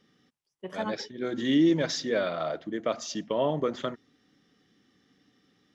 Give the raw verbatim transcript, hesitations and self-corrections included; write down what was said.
Très merci Elodie, merci à tous les participants. Bonne fin de